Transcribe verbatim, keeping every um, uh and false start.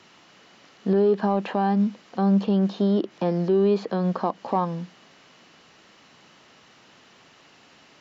Lui Pao Chuan, Ng King Kee, and Louis Ng Kok Kwang.